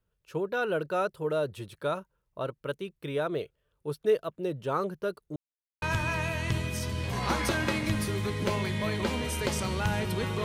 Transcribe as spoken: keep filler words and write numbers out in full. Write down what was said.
छोटा लड़का थोड़ा झिझका, और प्रतिक्रिया में, उसने अपने जांघ तक ऊँ